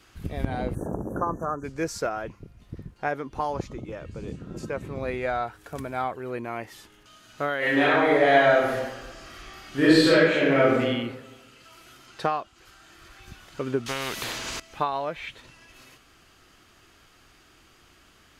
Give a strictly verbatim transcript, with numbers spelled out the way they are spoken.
and I've compounded this side. I haven't polished it yet, but it's definitely uh, coming out really nice. All right, and now we have this section of the top of the boat polished.